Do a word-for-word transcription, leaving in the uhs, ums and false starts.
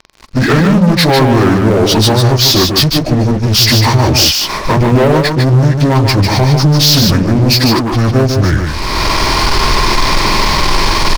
The aim which I lay was, as I have said, typical of an Eastern house, and a large ornate lantern hung from the ceiling almost directly above me.